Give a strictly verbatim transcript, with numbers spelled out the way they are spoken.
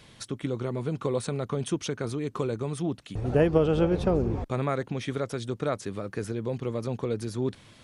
Stukilogramowym kolosem na końcu przekazuje kolegom z łódki. Daj Boże, że wyciągnie. Pan Marek musi wracać do pracy. Walkę z rybą prowadzą koledzy z łódki.